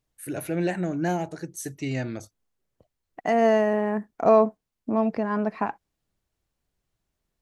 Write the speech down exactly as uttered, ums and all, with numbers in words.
في الافلام اللي احنا قلناها اعتقد ست ايام مثلا. اه اه، ممكن عندك حق.